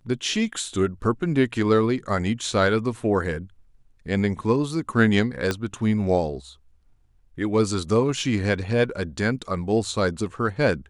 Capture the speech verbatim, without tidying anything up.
The cheeks stood perpendicularly on each side of the forehead, and enclosed the cranium as between walls. It was as though she had had a dent on both sides of her head.